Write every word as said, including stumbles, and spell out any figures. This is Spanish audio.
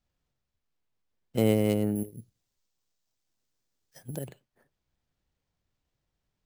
En- Ándale.